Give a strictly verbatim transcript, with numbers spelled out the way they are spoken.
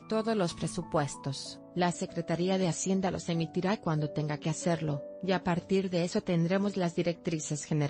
Todos los presupuestos, la Secretaría de Hacienda los emitirá cuando tenga que hacerlo, y a partir de eso tendremos las directrices generales.